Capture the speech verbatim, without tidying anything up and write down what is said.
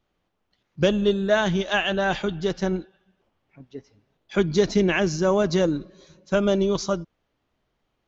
بل لله أعلى حجة حجة, حجة عز وجل، فمن يصدق